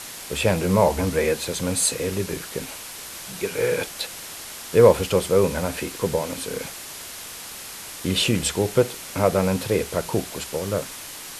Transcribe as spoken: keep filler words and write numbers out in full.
och kände hur magen bred sig som en säl i buken. Gröt. Det var förstås vad ungarna fick på barnens ö. I kylskåpet hade han en trepack kokosbollar.